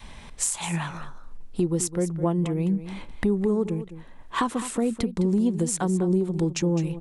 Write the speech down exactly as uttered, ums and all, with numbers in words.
"Sarah," he whispered, wondering, bewildered, half afraid to believe this unbelievable joy.